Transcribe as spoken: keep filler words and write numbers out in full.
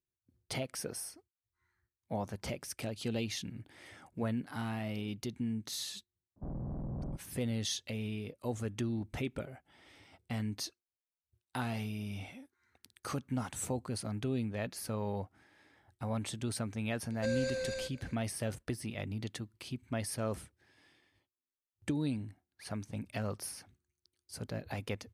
taxes or the tax calculation when I didn't finish a overdue paper, and I could not focus on doing that, so I wanted to do something else, and I needed to keep myself busy. I needed to keep myself doing something else so that I get